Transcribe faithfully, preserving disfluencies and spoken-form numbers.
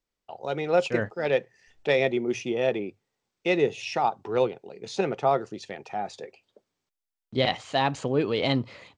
I mean, let's sure. give credit to Andy Muschietti. It is shot brilliantly. The cinematography is fantastic. Yes, absolutely. And